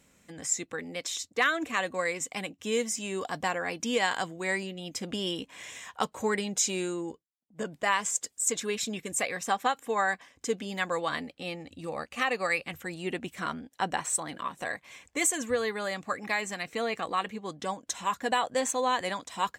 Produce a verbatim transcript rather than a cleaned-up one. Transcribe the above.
in the super niched down categories, and it gives you a better idea of where you need to be according to the best situation you can set yourself up for to be number one in your category and for you to become a best-selling author. This is really, really important, guys. And I feel like a lot of people don't talk about this a lot. They don't talk